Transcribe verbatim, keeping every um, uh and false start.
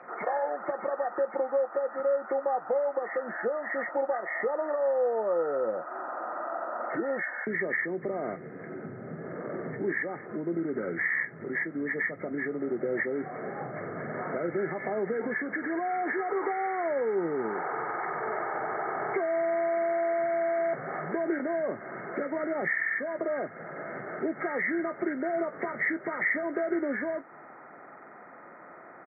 Volta para bater pro gol, pé direito, uma bomba, sem chances por Marcelo Groi. Que sensação para usar o número dez. Por isso ele usa essa camisa número dez aí. Aí vem Rafael Veiga, chute de longe, olha o gol! Gol! Dominou, pegou ali a sobra. O Casim na primeira participação dele no jogo.